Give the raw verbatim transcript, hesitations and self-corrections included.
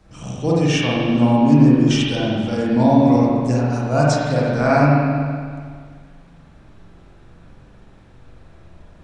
خودشان نامه نوشتند و امام را دعوت کردند